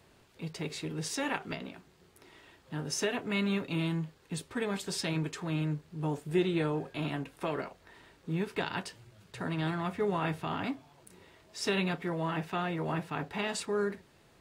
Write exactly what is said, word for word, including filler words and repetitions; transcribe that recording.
it takes you to the setup menu. Now the setup menu in is pretty much the same between both video and photo. You've got turning on and off your Wi-Fi, setting up your Wi-Fi, your Wi-Fi password,